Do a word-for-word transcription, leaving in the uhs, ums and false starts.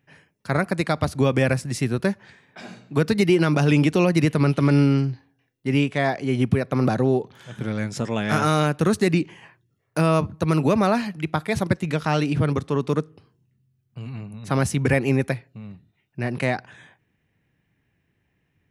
Karena ketika pas gue beres di situ teh, gue tuh jadi nambah link gitu loh, jadi teman-teman, jadi kayak ya jadi punya teman baru. Freelancer lah ya. Uh, terus jadi uh, teman gue malah dipakai sampai tiga kali event berturut-turut mm-hmm. sama si brand ini teh. Mm. Dan kayak